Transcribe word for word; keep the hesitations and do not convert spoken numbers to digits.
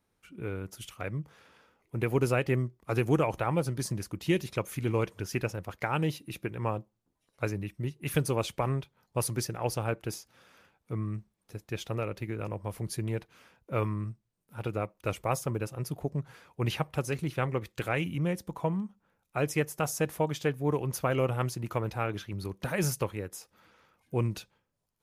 äh, zu schreiben. Und der wurde seitdem, also der wurde auch damals ein bisschen diskutiert. Ich glaube, viele Leute interessiert das einfach gar nicht. Ich bin immer, weiß ich nicht, mich, ich finde sowas spannend, was so ein bisschen außerhalb des, ähm, des der Standardartikel da nochmal funktioniert. Ähm, hatte da, da Spaß dran, mir das anzugucken. Und ich habe tatsächlich, wir haben, glaube ich, drei E-Mails bekommen, als jetzt das Set vorgestellt wurde, und zwei Leute haben es in die Kommentare geschrieben, so, da ist es doch jetzt. Und